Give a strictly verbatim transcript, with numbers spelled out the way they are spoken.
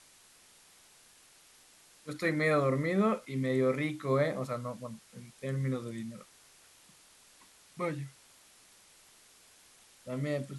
Yo estoy medio dormido y medio rico, ¿eh? O sea, no, bueno, en términos de dinero. Vaya. También, pues,